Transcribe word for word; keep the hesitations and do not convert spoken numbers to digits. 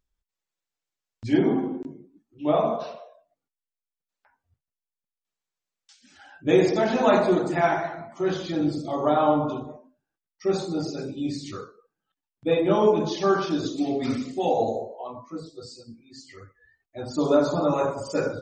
do? Well, they especially like to attack Christians around Christmas and Easter. They know the churches will be full on Christmas and Easter. And so that's when I like to set the